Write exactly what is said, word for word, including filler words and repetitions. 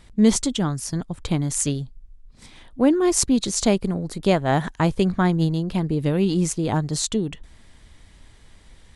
Mister Johnson of Tennessee. When my speech is taken all together, I think my meaning can be very easily understood.